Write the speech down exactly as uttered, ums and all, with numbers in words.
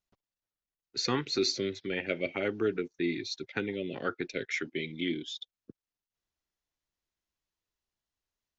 Some systems may have a hybrid of these, depending on the architecture being used.